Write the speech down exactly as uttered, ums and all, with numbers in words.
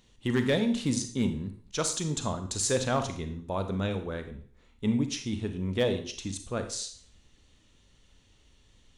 He regained his inn just in time to set out again by the mail wagon, in which he had engaged his place.